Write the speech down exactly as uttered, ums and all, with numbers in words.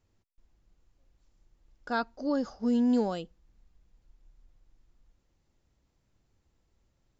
какой хуйней